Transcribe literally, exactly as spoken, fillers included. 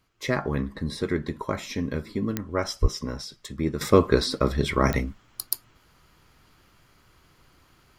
Chatwin considered the question of human restlessness to be the focus of his writing.